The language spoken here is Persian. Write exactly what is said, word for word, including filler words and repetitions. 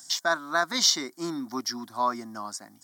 و روش این وجودهای نازنین.